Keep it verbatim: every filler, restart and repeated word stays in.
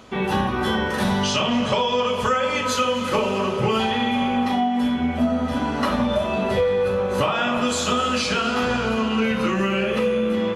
Some call it afraid, some call it plain. Find the sunshine, leave the rain.